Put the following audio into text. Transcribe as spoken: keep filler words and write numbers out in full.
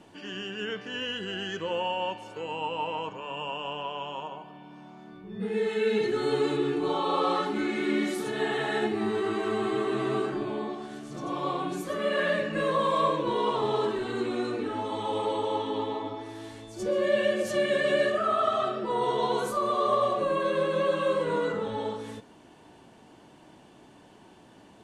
길 길 없어라. 믿음과 희생으로 참 생명 얻으며 진실한 모성으로